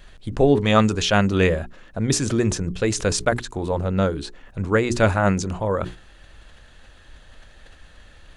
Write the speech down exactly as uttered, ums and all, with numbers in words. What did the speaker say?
He pulled me under the chandelier, and Missus Linton placed her spectacles on her nose and raised her hands in horror.